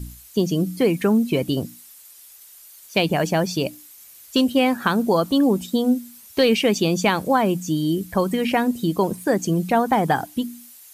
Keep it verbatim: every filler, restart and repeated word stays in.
进行最终决定。下一条消息，今天韩国兵务厅对涉嫌向外籍投资商提供色情招待的